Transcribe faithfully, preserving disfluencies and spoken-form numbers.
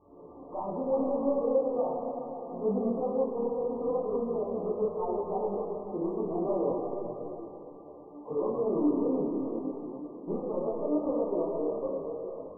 काळजी मोठी वेळ केला तुझी विचारपूस करण्यासाठी तुला फोन केला की सगळं चालत चाललं तुझ्याशी बोलावं खरं मी प्रदर्शन करत